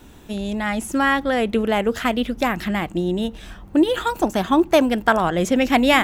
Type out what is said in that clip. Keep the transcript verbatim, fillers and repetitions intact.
นี่ nice มากเลยดูแลลูกค้าดีทุกอย่างขนาดนี้นี่วันนี้ห้องสงสัยห้องเต็มกันตลอดเลยใช่ไหมคะเนี่ย